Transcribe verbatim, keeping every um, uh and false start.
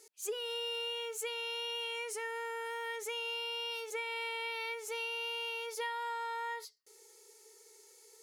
Zee, zee, zoo, zee, zee, zee, zee,